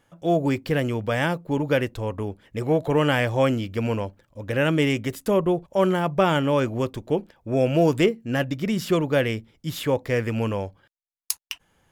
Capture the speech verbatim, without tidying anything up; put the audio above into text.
ũgwĩkĩra nyũmba yaku ũrugarĩ tondũ nĩ gũkorwo na heho nyingĩ mũno. Ongerera mĩrĩngĩti tondũ ona mbaa no ĩgwe ũtukũ wa ũmũthĩ na digrii cia ũrugarĩ icoke thĩ mũno.